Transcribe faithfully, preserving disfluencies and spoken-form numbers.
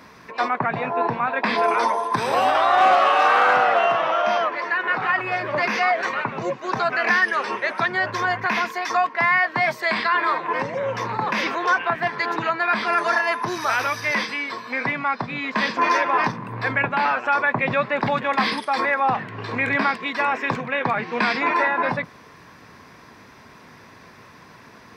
Está más caliente tu madre que un terrano. Está más caliente que un puto terrano. El coño de tu madre está tan seco que es de secano. Si fumas para hacerte chulo, ¿dónde vas con la gorra de puma? Claro que sí, mi rima aquí se subleva. En verdad, sabes que yo te follo la puta breva. Mi rima aquí ya se subleva y tu nariz es de secano.